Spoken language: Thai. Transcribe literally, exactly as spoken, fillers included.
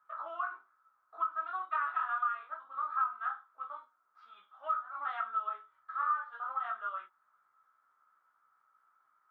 คุณคุณจะไม่ต้องการหน้ากากอนามัยถ้าคุณต้องทำนะคุณต้องฉีดพ่นทั้งโรงแรมเลยฆ่าเชื้อทั้งโรงแรมเลย